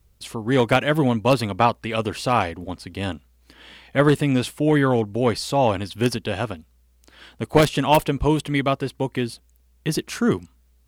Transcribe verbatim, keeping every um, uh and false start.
for real got everyone buzzing about the other side once again. Everything this four-year-old boy saw in his visit to heaven. The question often posed to me about this book is, is it true?